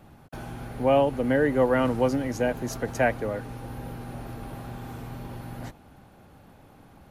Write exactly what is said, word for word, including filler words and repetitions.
Well, the merry-go-round wasn't exactly spectacular.